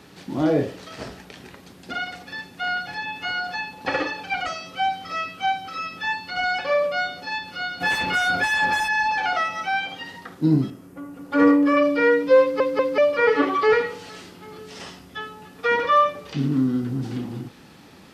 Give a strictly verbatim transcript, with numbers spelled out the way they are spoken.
Ouais. Mmh. Mmh.